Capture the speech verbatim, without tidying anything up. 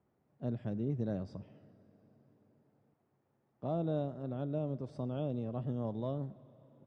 الحديث لا يصح. قال العلامة الصنعاني رحمه الله